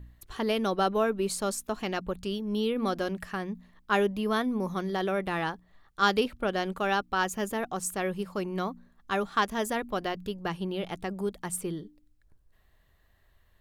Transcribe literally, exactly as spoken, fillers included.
ফালে নৱাবৰ বিশ্বস্ত সেনাপতি মীৰ মদন খান আৰু দিৱান মোহনলালৰ দ্বাৰা আদেশ প্ৰদান কৰা পাঁচ হাজাৰ অশ্বাৰোহী সৈন্য আৰু সাত হাজাৰ পদাতিক বাহিনীৰ এটা গোট আছিল।